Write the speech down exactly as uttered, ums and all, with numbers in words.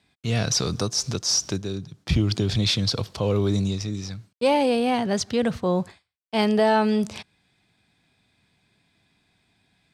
Yeah, so that's that's the, the, the pure definitions of power within the asceticism. Yeah, yeah, yeah. That's beautiful. And um,